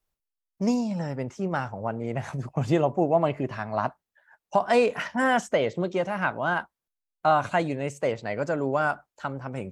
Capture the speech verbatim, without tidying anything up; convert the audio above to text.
นี่เลยเป็นที่มาของวันนี้นะครับทุกคนที่เราพูดว่ามันคือทางลัดเพราะไอ้ห้าสเตจเมื่อกี้ถ้าหากว่าเอ่อใครอยู่ในสเตจไหนก็จะรู้ว่าทำทำเพลง